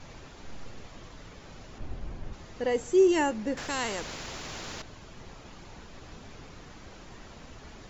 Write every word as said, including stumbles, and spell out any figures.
Россия отдыхает.